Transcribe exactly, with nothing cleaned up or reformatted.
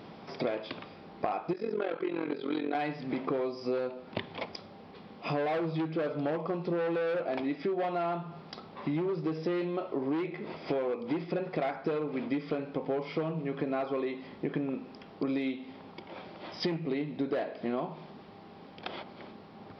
stretch. But this is my opinion, it's really nice because uh, allows you to have more controller, and if you wanna use the same rig for different character with different proportion, you can actually you can really simply do that, you know.